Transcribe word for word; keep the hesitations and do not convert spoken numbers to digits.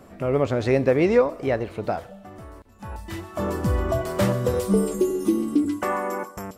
Nos vemos en el siguiente vídeo y a disfrutar.